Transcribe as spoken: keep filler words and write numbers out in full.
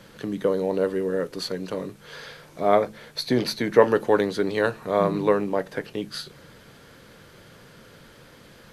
can be going on everywhere at the same time. Uh, students do drum recordings in here, um, learn mic techniques.